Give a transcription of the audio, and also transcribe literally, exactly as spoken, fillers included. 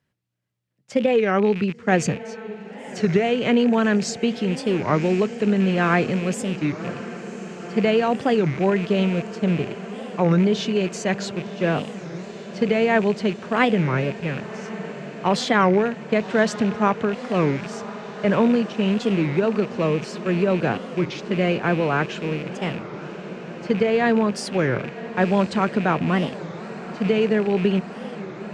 Today, I will be present. Today, anyone I'm speaking to, I will look them in the eye and listen to me. Today, I'll play a board game with Timby. I'll initiate sex with Joe. Today, I will take pride in my appearance. I'll shower, get dressed in proper clothes, and only change into yoga clothes for yoga, which today I will actually attend. Today, I won't swear. I won't talk about money. Today, there will be